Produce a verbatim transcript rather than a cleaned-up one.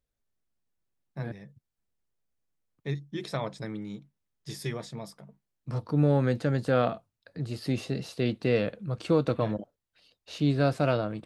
なんで、え、ゆきさんはちなみに自炊はしますか？僕もめちゃめちゃ自炊し、していて、まあ、今日とかはい。もシーザーサラダみ